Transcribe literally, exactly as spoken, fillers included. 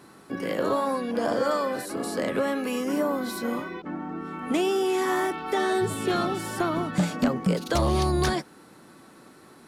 Qué bondadoso, cero envidioso, ni jactancioso. Y aunque todo no es